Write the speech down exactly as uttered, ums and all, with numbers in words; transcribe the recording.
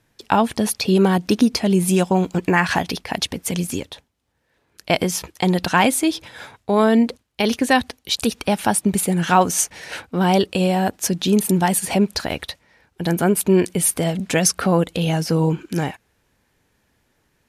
auf das Thema Digitalisierung und Nachhaltigkeit spezialisiert. Er ist Ende dreißig und ehrlich gesagt sticht er fast ein bisschen raus, weil er zur Jeans ein weißes Hemd trägt. Und ansonsten ist der Dresscode eher so, naja.